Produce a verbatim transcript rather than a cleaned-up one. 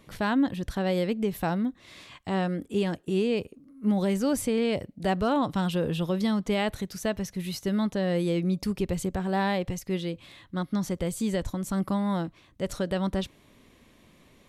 femme, je travaille avec des femmes euh, et, et mon réseau, c'est d'abord, enfin, je, je reviens au théâtre et tout ça parce que justement, il y a eu MeToo qui est passé par là et parce que j'ai maintenant cette assise à trente-cinq ans euh, d'être davantage